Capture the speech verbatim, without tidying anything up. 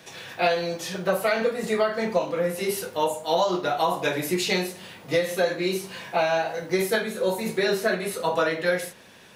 And the front office department comprises of all the of the receptions, guest service, uh, guest service office, bell service operators.